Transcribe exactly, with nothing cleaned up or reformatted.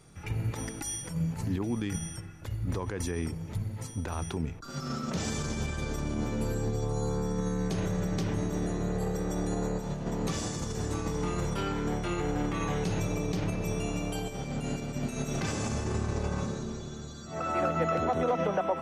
Ljudi, događaji, datumi.